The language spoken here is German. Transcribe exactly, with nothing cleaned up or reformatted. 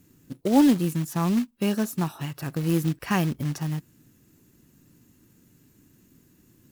Ohne diesen Song wäre es noch härter gewesen, kein Internet.